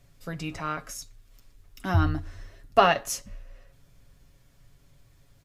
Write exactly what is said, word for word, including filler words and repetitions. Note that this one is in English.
for detox. Um, but